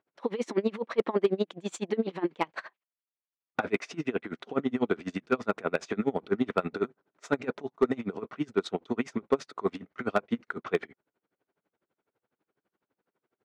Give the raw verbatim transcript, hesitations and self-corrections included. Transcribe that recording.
trouver son niveau pré-pandémique d'ici deux mille vingt-quatre. Avec six virgule trois millions de visiteurs internationaux en deux mille vingt-deux, Singapour connaît une reprise de son tourisme post-Covid plus rapide que prévu.